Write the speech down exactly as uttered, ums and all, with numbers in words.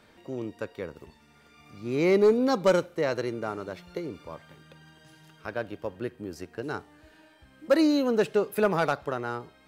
ಕು ಅಂತ ಕೇಳಿದ್ರು. ಏನನ್ನ ಬರುತ್ತೆ ಅದರಿಂದ ಅನ್ನೋದಷ್ಟೇ ಇಂಪಾರ್ಟೆಂಟ್. ಹಾಗಾಗಿ ಪಬ್ಲಿಕ್ ಮ್ಯೂಸಿಕ್ಕನ್ನು ಬರೀ ಒಂದಷ್ಟು ಫಿಲಮ್ ಹಾಡು ಹಾಕ್ಬಿಡೋಣ,